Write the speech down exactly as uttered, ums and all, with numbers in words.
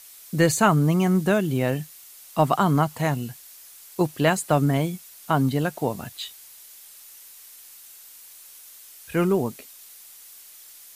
Det sanningen döljer av Anna Tell, uppläst av mig, Angela Kovacs. Prolog.